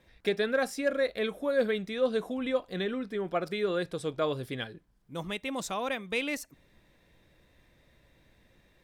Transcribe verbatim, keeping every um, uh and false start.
que tendrá cierre el jueves veintidós de julio en el último partido de estos octavos de final. Nos metemos ahora en Vélez.